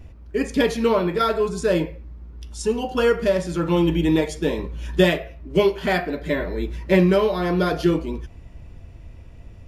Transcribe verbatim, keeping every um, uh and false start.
It's catching on. And the guy goes to say, single player passes are going to be the next thing. That won't happen apparently. And no, I am not joking.